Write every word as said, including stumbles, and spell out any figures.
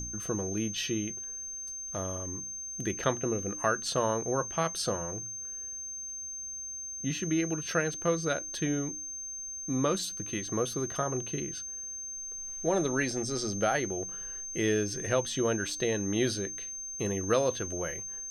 from a lead sheet, um, the accompaniment of an art song or a pop song, you should be able to transpose that to most of the keys, most of the common keys. One of the reasons this is valuable is it helps you understand music in a relative way.